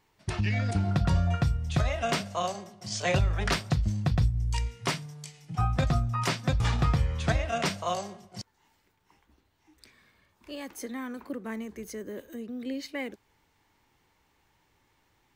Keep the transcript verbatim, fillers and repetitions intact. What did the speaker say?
Trailer for sailoring. Trailer for. ഈ അച്ഛനാണ് കുർബാന എത്തിച്ചത്. ഇംഗ്ലീഷിലായിരുന്നു.